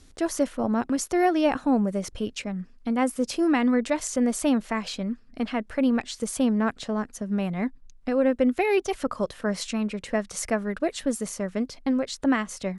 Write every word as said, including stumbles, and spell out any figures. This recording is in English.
Joseph Wilmot was thoroughly at home with his patron, and as the two men were dressed in the same fashion, and had pretty much the same nonchalance of manner, it would have been very difficult for a stranger to have discovered which was the servant and which the master.